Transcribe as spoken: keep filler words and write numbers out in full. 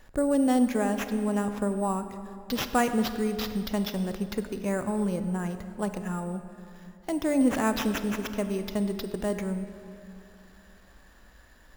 Berwin then dressed and went out for a walk, despite Miss Greaves' contention that he took the air only at night, like an owl, and during his absence Missus Kebby attended to the bedroom.